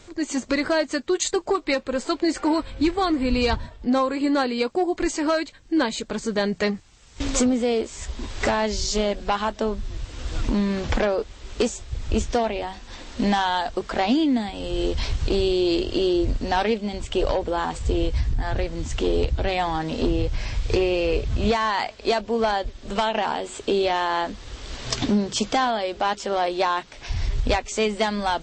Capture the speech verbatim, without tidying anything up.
Зберігається точна копія Пересопницького Євангелія, на оригіналі якого присягають наші президенти. Цей музей скаже багато м, про іс, історію на Україну і, і, і на Рівненській області, на Рівненський район. І, і я, я була два рази, і я читала і бачила, як, як ця земля